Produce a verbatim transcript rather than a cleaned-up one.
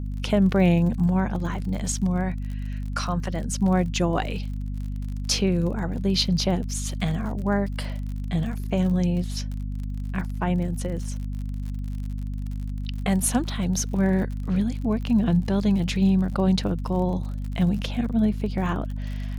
can bring more aliveness, more confidence, more joy to our relationships and our work and our families, our finances. And sometimes we're really working on building a dream or going to a goal, and we can't really figure out